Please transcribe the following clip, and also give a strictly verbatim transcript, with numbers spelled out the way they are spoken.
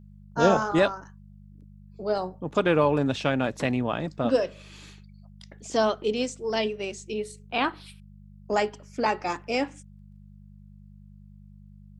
Yeah. Uh, yep. Well, we'll put it all in the show notes anyway. But good. So it is like this: is F like flaca, F